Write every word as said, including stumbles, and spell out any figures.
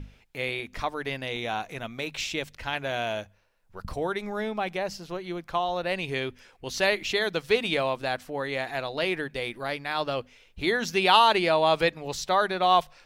a covered in a uh, in a makeshift kind of recording room, I guess is what you would call it. Anywho, we'll say, share the video of that for you at a later date. Right now, though, here's the audio of it, and we'll start it off